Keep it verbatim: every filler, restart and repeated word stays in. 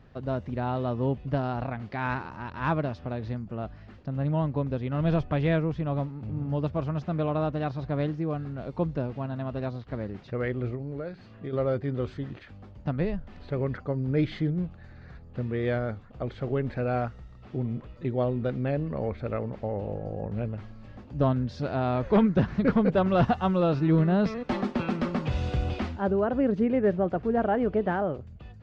de tirar l'adob, d'arrencar arbres, per exemple. S'han de tenir molt en compte, i no només els pagesos, sinó que moltes persones també a l'hora de tallar-se els cabells diuen compte quan anem a tallar-se els cabells. Cabell, les ungles i l'hora de tindre els fills. També? Segons com neixin, també ja el següent serà un igual de nen o serà un o nena. Doncs eh, compte, compte amb, la, amb les llunes. Eduard Virgili des d'Altafulla Ràdio, què tal?